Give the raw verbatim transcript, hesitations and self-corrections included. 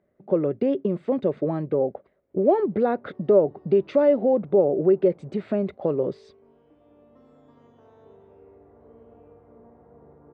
color dey in front of one dog. One black dog dey try hold ball wey get different colors.